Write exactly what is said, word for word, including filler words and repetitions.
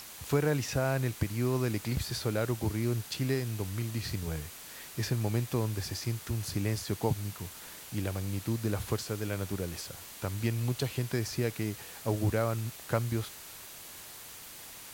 Fue realizada en el periodo del eclipse solar ocurrido en Chile en dos mil diecinueve. Es el momento donde se siente un silencio cósmico y la magnitud de las fuerzas de la naturaleza. También mucha gente decía que auguraban cambios